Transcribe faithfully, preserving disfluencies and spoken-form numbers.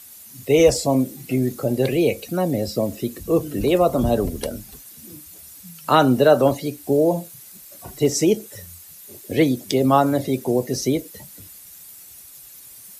det som Gud kunde räkna med som fick uppleva de här orden. Andra, de fick gå till sitt. Rikemannen fick gå till sitt.